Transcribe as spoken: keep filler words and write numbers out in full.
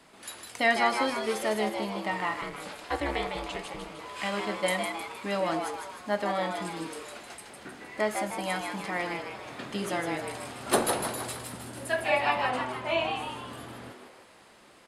There's also this other thing that happens. Other men interest me. I look at them, real ones, not the one on T V. That's something else entirely. These are real. It's okay, I got it. Thanks.